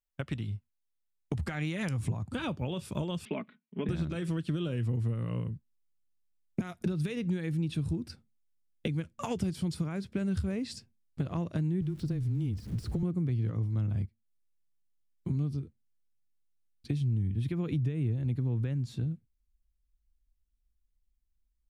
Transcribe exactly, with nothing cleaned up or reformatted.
Heb je die? Op carrièrevlak? Ja, op alle, alle vlak. Wat ja. is het leven wat je wil leven? Over? Nou, dat weet ik nu even niet zo goed. Ik ben altijd van het vooruitplannen geweest. Met al, en nu doe ik dat even niet. Dat komt ook een beetje door over mijn lijk. Omdat het... Het is nu. Dus ik heb wel ideeën en ik heb wel wensen.